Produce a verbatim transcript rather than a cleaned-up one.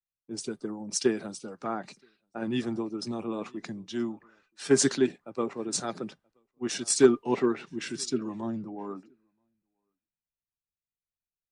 is that their own state has their back. And even though there's not a lot we can do physically about what has happened, we should still utter it, we should still remind the world.